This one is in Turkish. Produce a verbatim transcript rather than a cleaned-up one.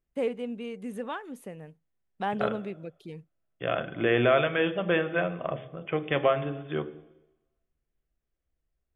Sevdiğin bir dizi var mı senin? Ben de ona Ya, bir bakayım. yani Leyla ile Mecnun'a benzeyen aslında çok yabancı dizi yok.